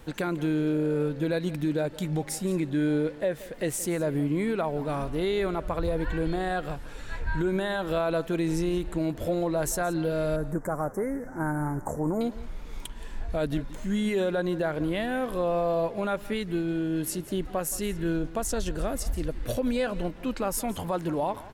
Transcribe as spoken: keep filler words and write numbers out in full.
Quelqu'un de, de la Ligue de la kickboxing de F S C est venu, l'a regardé, on a parlé avec le maire. Le maire a autorisé qu'on prend la salle de karaté, un chrono. Depuis l'année dernière, on a fait de, c'était passé de passage gras, c'était la première dans toute la Centre Val de Loire.